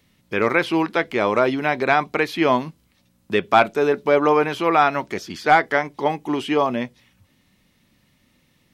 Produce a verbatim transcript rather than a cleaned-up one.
Pero resulta que ahora hay una gran presión de parte del pueblo venezolano que si sacan conclusiones